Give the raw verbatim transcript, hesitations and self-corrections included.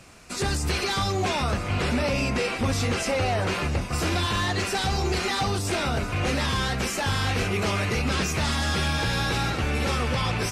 Just a young one, maybe pushing ten. Somebody told me no, son, and I decided you're gonna dig my style. You're gonna walk the